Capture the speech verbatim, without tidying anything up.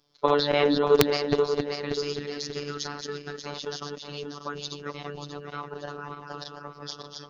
Posem los dedos de les illes que els altres mateixos omplim, quan estimem i donem davant dels professors.